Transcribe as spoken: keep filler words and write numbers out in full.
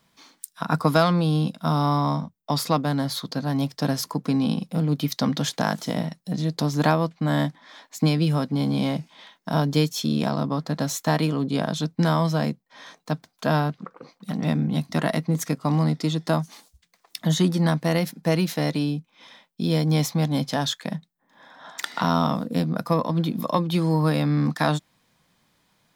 a ako veľmi uh, oslabené sú teda niektoré skupiny ľudí v tomto štáte. Že to zdravotné znevýhodnenie uh, detí alebo teda starí ľudia, že naozaj tá, tá, ja neviem, niektoré etnické komunity, že to žiť na periférii je nesmierne ťažké. A je, ako obdivujem každý